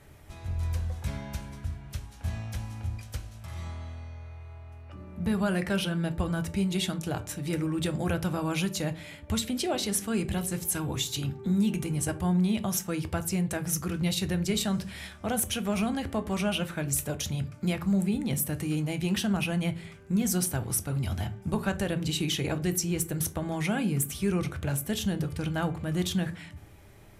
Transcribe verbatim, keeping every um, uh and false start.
Była lekarzem ponad pięćdziesiąt lat, wielu ludziom uratowała życie, poświęciła się swojej pracy w całości. Nigdy nie zapomni o swoich pacjentach z grudnia siedemdziesiąt oraz przewożonych po pożarze w hali stoczni. Jak mówi, niestety jej największe marzenie nie zostało spełnione. Bohaterem dzisiejszej audycji Jestem z Pomorza jest chirurg plastyczny, doktor nauk medycznych,